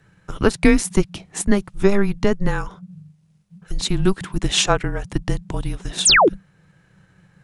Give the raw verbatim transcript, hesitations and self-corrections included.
Let go, Stick. Snake very dead now. And she looked with a shudder at the dead body of the serpent.